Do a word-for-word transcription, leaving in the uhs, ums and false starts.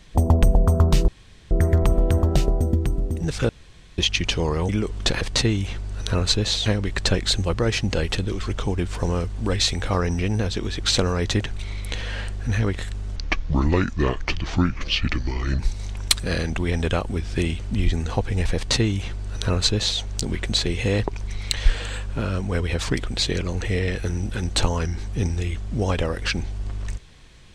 In the first tutorial we looked at F T analysis, how we could take some vibration data that was recorded from a racing car engine as it was accelerated, and how we could relate that to the frequency domain. And we ended up with the using the hopping F F T analysis that we can see here, um, where we have frequency along here and, and time in the y direction.